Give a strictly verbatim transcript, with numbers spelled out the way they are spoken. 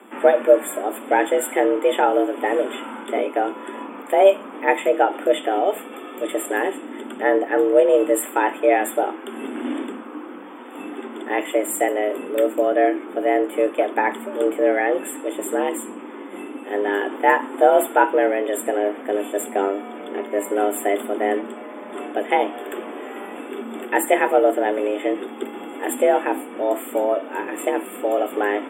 Bright Growth of branches can dish out a lot of damage. There you go. They actually got pushed off, which is nice, and I'm winning this fight here as well. I actually send a move order for them to get back into the ranks, which is nice. And uh, that those Buckman Rangers gonna gonna just go, like there's no save for them. But hey, I still have a lot of ammunition. I still have all four. I still have four of my